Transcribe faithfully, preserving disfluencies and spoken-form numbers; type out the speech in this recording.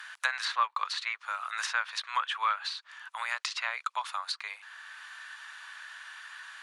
Then the slope got steeper and the surface much worse, and we had to take off our ski.